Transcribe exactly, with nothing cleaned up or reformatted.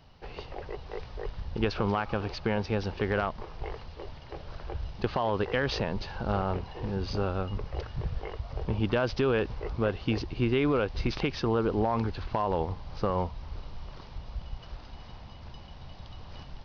I guess from lack of experience he hasn't figured out to follow the air scent. Um, is uh, he does do it, but he's he's able to. He takes a little bit longer to follow. So